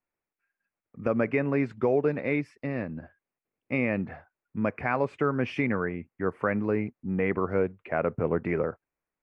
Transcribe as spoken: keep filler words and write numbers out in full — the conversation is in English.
the McGinley's Golden Ace Inn, and McAllister Machinery, your friendly neighborhood Caterpillar dealer.